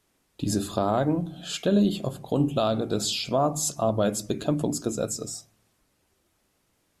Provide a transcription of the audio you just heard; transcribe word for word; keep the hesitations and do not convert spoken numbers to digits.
Diese Fragen stelle ich auf Grundlage des Schwarzarbeitsbekämpfungsgesetzes.